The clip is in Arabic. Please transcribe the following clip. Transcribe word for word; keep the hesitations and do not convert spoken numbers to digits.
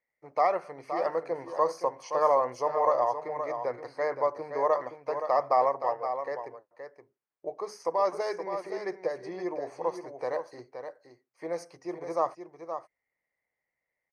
انت عارف ان في اماكن خاصة بتشتغل على نظام ورقي عقيم جدا. تخيل بقى تمضي ورق محتاج تعدي على اربع مكاتب وقصة بقى، زائد ان في قلة تقدير وفرص للترقي. في ناس كتير بتدعم